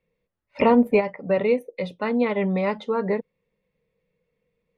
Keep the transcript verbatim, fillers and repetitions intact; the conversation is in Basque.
Frantziak, berriz, Espainiaren mehatxua gertu zuen.